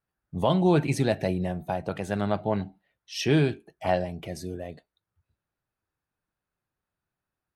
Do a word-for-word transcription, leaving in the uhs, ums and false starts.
Van Gold izületei nem fájtak ezen a napon, sőt ellenkezőleg.